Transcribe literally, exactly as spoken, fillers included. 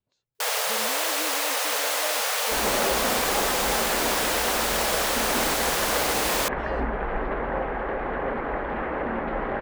The more you live together,